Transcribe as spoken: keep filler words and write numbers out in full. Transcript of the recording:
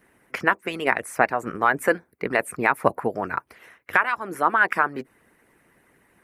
Knapp weniger als zweitausendneunzehn, dem letzten Jahr vor Corona. Gerade auch im Sommer kamen die